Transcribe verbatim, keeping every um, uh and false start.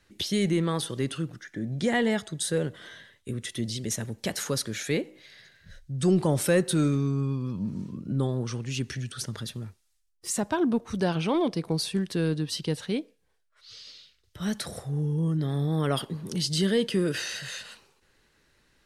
pieds et des mains sur des trucs où tu te galères toute seule et où tu te dis mais ça vaut quatre fois ce que je fais. Donc en fait, euh, non, aujourd'hui j'ai plus du tout cette impression-là. Ça parle beaucoup d'argent dans tes consultes de psychiatrie ? Pas trop, non. Alors je dirais que